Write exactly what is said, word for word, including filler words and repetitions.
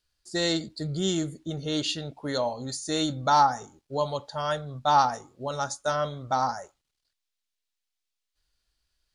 say to give in Haitian Creole. You say buy. One more time, buy. One last time, buy.